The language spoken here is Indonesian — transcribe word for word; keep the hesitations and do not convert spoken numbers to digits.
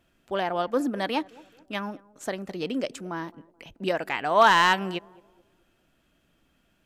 populer. Walaupun sebenarnya yang sering terjadi nggak cuma Bjorka doang gitu.